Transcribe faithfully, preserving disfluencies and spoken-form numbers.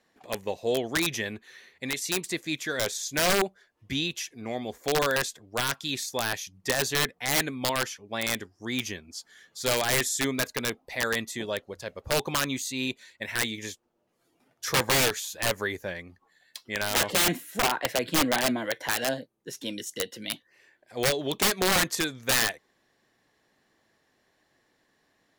of the whole region, and it seems to feature a snow, beach, normal forest, rocky slash desert, and marshland regions. So I assume that's going to pair into like what type of Pokemon you see and how you just traverse everything. You know, if I can't fly, if I can't ride my Rattata, this game is dead to me. Well, we'll get more into that.